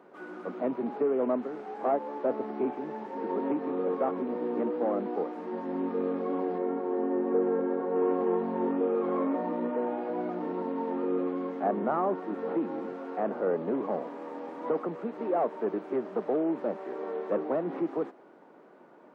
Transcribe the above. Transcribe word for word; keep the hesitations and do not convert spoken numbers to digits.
From engine serial numbers, parts, specifications, to procedures for docking in foreign ports. And now to sea and her new home. So completely outfitted is the bold venture that when she puts